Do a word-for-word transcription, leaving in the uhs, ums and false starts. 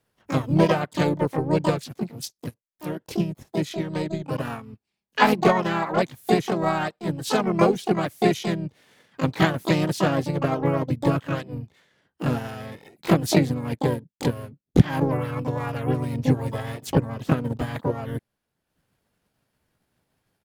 uh, mid-October for wood ducks. I think it was the thirteenth this year maybe, but um, I had gone out. I like to fish a lot. In the summer, most of my fishing, I'm kind of fantasizing about where I'll be duck hunting uh, come the season. I like to, to paddle around a lot. I really enjoy that. Spend a lot of time in the backwater.